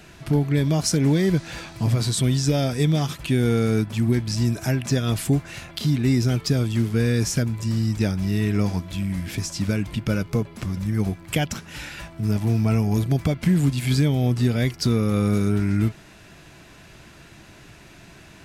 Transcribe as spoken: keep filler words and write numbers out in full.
Pour les Marcel Wave, enfin ce sont Isa et Marc euh, du webzine Alter Info qui les interviewaient samedi dernier lors du festival Pipe à la Pop numéro quatre. Nous n'avons malheureusement pas pu vous diffuser en direct euh, le